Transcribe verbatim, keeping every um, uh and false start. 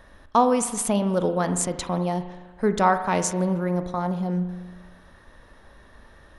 "Always the same, little one," said Tonya, her dark eyes lingering upon him.